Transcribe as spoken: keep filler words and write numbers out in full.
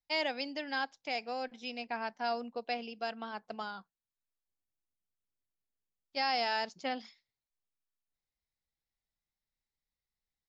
रविंद्रनाथ टैगोर जी ने कहा था उनको पहली बार महात्मा। क्या यार, चल।